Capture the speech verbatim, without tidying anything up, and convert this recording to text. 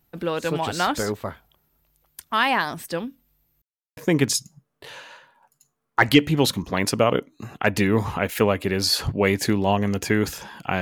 blood Such and whatnot. A spoofer. I asked him. I think it's. I get people's complaints about it. I do. I feel like it is way too long in the tooth. I